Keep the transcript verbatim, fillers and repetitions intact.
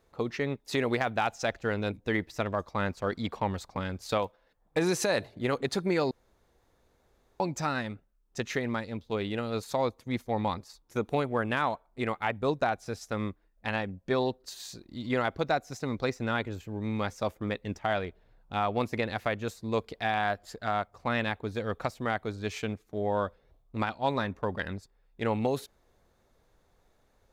coaching. So, you know, we have that sector, and then thirty percent of our clients are e-commerce clients. So as I said, you know, it took me a long time to train my employee. You know, it was a solid three, four months to the point where now, you know, I built that system and I built, you know, I put that system in place, and now I can just remove myself from it entirely. Uh, once again, if I just look at uh, client acquisition or customer acquisition for my online programs, you know, most